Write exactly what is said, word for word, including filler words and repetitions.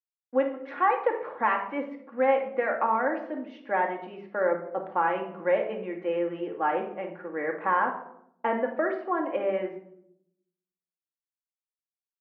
When trying to practice grit, there are some strategies for a- applying grit in your daily life and career path. And the first one is